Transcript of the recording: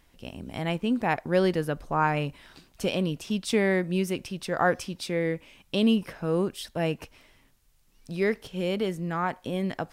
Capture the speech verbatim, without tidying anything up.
game. And I think that really does apply to any teacher, music teacher, art teacher, any coach. Like, your kid is not in a